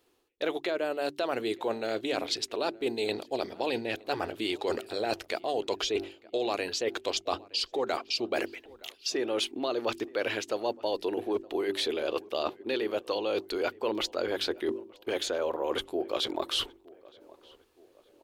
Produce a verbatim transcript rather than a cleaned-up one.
Ja kun käydään tämän viikon vierasista läpi, niin olemme valinneet tämän viikon lätkäautoksi Olarin sektosta Škoda Superbin. Siinä olisi maalivahtiperheestä vapautunut huippuyksilö ja tota, nelivetoa löytyy ja kolmesataayhdeksänkymmentäyhdeksän euroa olisi kuukausimaksu.